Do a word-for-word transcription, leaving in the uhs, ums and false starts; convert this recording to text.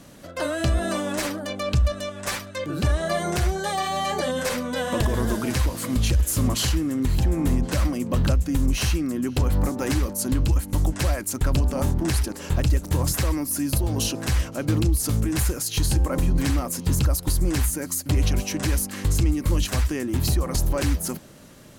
По городу грехов мчатся машины, в них юные дамы и богатые мужчины. Любовь продается, любовь покупается, кого-то отпустят, а те, кто останутся из золушек, обернутся в принцесс. Часы пробьют двенадцать, и сказку сменит секс. Вечер чудес сменит ночь в отеле, и все растворится.